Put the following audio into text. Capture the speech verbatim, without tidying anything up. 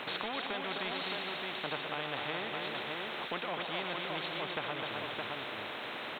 Es ist gut, wenn du dich an das eine hältst und auch jenes nicht aus der Hand lässt.